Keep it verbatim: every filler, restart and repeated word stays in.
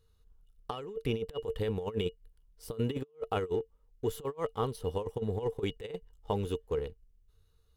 আৰু তিনিটা পথে মৰ্নিক চণ্ডীগড় আৰু ওচৰৰ আন চহৰসমূহৰ সৈতে সংযোগ কৰে।